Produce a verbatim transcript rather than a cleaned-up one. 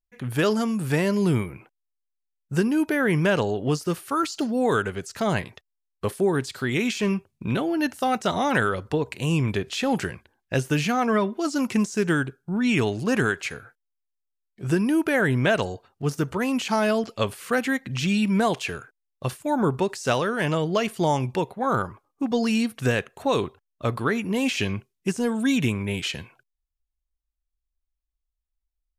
Wilhelm van Loon. The Newbery Medal was the first award of its kind. Before its creation, no one had thought to honor a book aimed at children, as the genre wasn't considered real literature. The Newbery Medal was the brainchild of Frederick G. Melcher, a former bookseller and a lifelong bookworm who believed that, quote, a great nation is a reading nation.